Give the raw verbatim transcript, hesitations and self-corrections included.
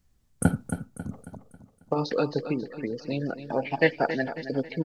فهو سؤال ذكي في سنين. الحقيقة أنا أحسب كم